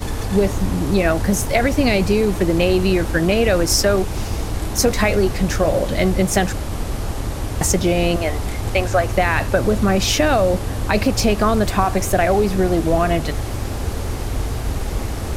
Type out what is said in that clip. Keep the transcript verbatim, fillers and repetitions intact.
with, you know, because everything I do for the Navy or for NATO is so, so tightly controlled and, and central messaging and things like that. But with my show, I could take on the topics that I always really wanted to